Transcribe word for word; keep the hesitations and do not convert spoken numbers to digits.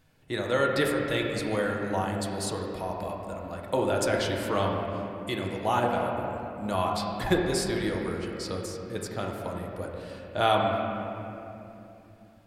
You know, there are different things where lines will sort of pop up that I'm like, oh, that's actually from, you know, the live album, not the studio version. So it's it's kind of funny. But um,